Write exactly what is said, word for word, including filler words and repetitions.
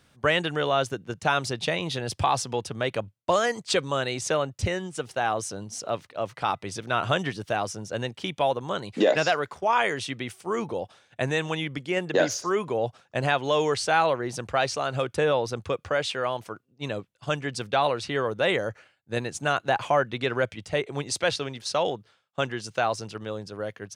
Brandon realized that the times had changed and it's possible to make a bunch of money selling tens of thousands of, of copies, if not hundreds of thousands, and then keep all the money. Yes. Now, that requires you be frugal. And then when you begin to yes. be frugal and have lower salaries and Priceline hotels and put pressure on for, you know, hundreds of dollars here or there, then it's not that hard to get a reputation, especially when you've sold hundreds of thousands or millions of records.